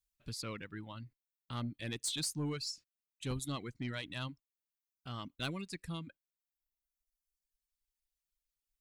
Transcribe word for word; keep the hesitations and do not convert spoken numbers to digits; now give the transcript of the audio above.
episode, everyone. Um, and it's just Lewis. Joe's not with me right now. Um, and I wanted to come